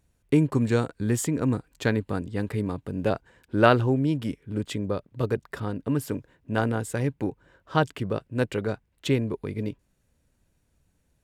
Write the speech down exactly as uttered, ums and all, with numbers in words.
ꯏꯪ ꯀꯨꯝꯖꯥ ꯂꯤꯁꯤꯡ ꯑꯃ ꯆꯅꯤꯄꯥꯟ ꯌꯥꯡꯈꯩ ꯃꯥꯄꯟꯗ ꯂꯥꯜꯍꯧꯃꯤꯒꯤ ꯂꯨꯆꯤꯡꯕ ꯕꯈꯠ ꯈꯥꯟ ꯑꯃꯁꯨꯡ ꯅꯥꯅꯥ ꯁꯥꯍꯤꯕꯄꯨ ꯍꯥꯠꯈꯤꯕ ꯅꯠꯇ꯭ꯔꯒ ꯆꯦꯟꯕ ꯑꯣꯏꯒꯅꯤ꯫